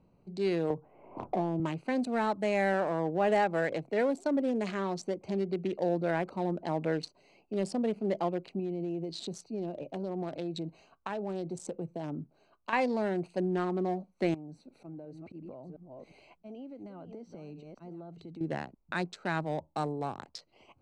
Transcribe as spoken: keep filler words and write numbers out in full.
do, and my friends were out there or whatever, if there was somebody in the house that tended to be older, I call them elders, you know, somebody from the elder community that's just, you know, a, a little more aged, I wanted to sit with them. I learned phenomenal things from those people. And even now at this age, I love to do that. I travel a lot.